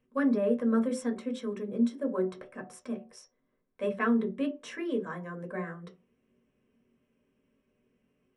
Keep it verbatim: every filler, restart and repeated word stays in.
One day the mother sent her children into the wood to pick up sticks. They found a big tree lying on the ground.